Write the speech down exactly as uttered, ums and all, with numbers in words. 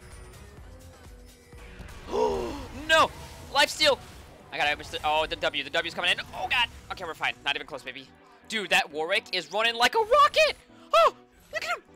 No! Lifesteal! I gotta... Oh, the W. The W's coming in. Oh, God. Okay, we're fine. Not even close, baby. Dude, that Warwick is running like a rocket! Oh! Look at him!